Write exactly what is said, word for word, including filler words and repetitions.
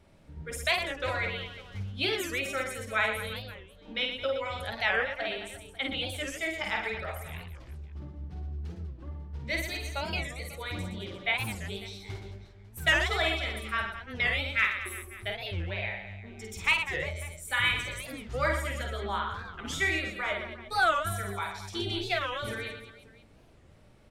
Respect authority, use resources wisely, make the world a better place, and be a sister to every Girl Scout. This week's focus is going to be investigation. Special agents have many hats that they wear. Detectives, scientists, enforcers of the law. I'm sure you've read books or watched T V shows or even